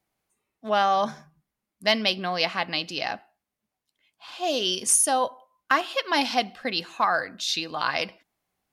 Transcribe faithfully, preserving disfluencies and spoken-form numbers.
Well, then Magnolia had an idea. Hey, so I hit my head pretty hard, she lied.